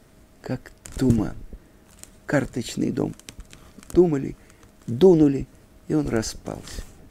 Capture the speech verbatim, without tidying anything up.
как туман. Карточный дом. Думали, дунули, и он распался.